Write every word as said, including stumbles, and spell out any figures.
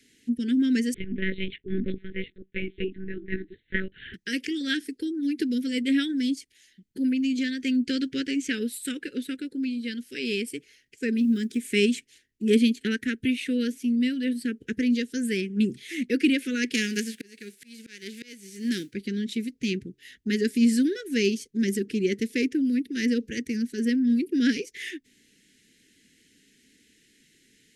Não foi normal, mas assim, pra gente, como um pão francês ficou perfeito, meu Deus do céu. Aquilo lá ficou muito bom. Falei, realmente, comida indiana tem todo o potencial. Só que, só que a comida indiana foi esse, que foi minha irmã que fez. E a gente, ela caprichou assim, meu Deus do céu, aprendi a fazer. Eu queria falar que era uma dessas coisas que eu fiz várias vezes. Não, porque eu não tive tempo. Mas eu fiz uma vez, mas eu queria ter feito muito mais. Eu pretendo fazer muito mais.